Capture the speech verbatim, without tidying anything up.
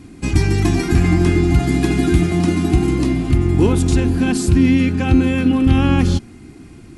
Πώς ξεχαστήκαμε μονάχοι